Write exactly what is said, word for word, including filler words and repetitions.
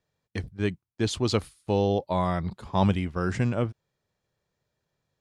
if the this was a full-on comedy version of